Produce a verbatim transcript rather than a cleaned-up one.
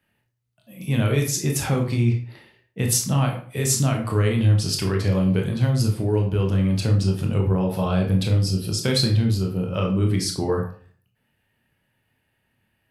you know, it's it's hokey. It's not it's not great in terms of storytelling, but in terms of world building, in terms of an overall vibe, in terms of especially in terms of a, a movie score,